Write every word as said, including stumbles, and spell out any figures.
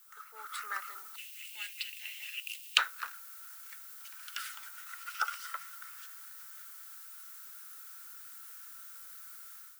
The watermelon wonder layer.